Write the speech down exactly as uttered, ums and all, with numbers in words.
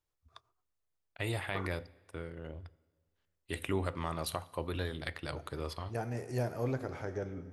اي حاجة ت- ياكلوها بمعنى صح، قابلة للاكل او كده، صح؟ يعني يعني اقول لك على حاجه،